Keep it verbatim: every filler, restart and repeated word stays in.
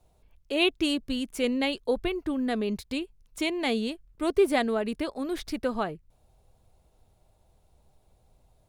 ATP Chennai open টুর্নামেন্টটি চেন্নাইয়ে প্রতি জানুয়ারিতে অনুষ্ঠিত হয়।